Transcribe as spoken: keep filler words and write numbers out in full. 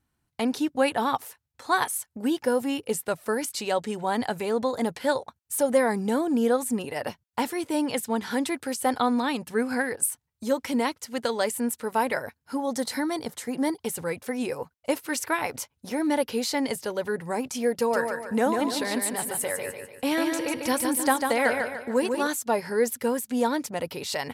and keep weight off. Plus, Wegovy is the first G L P one available in a pill, so there are no needles needed. Everything is one hundred percent online through Hers. You'll connect with a licensed provider who will determine if treatment is right for you. If prescribed, your medication is delivered right to your door. door. No, no insurance, insurance necessary. necessary. And, and it, it doesn't, doesn't stop, stop there. there. Weight, Weight loss by Hers goes beyond medication